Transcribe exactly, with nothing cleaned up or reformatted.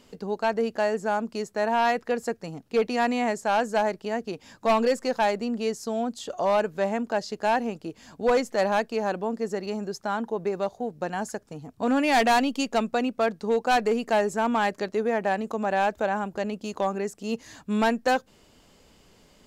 धोखाधड़ी का इल्जाम किस तरह आयद कर सकते हैं। केटिया ने एहसास जाहिर किया कि कांग्रेस के कायदीन ये सोच और वहम का शिकार हैं कि वो इस तरह के हरबों के जरिए हिंदुस्तान को बेवकूफ बना सकते हैं। उन्होंने अडानी की कंपनी पर धोखाधड़ी का इल्जाम आयद करते हुए अडानी को मराहत फराहम करने की कांग्रेस की मंतक